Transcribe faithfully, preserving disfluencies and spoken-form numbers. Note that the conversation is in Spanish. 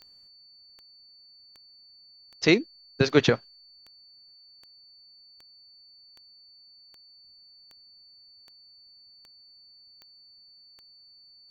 ¿Sí? Te escucho.